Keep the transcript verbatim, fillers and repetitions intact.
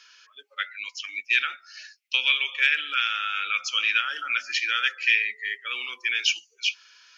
¿vale? Para que nos transmitiera todo lo que es la, la actualidad y las necesidades que, que cada uno tiene en su, en su